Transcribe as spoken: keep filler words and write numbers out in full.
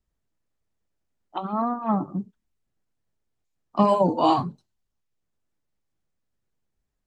哦哦，哇，